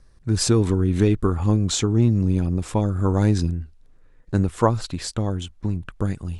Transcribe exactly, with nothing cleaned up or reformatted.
The silvery vapor hung serenely on the far horizon, and the frosty stars blinked brightly.